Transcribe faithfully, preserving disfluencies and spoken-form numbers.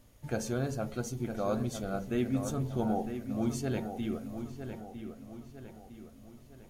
Publicaciones han clasificado admisión a Davidson como "muy selectiva".